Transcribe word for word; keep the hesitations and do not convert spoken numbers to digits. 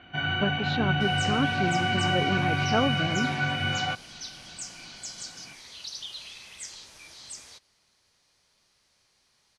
But the shop had talked to me about it when I told them.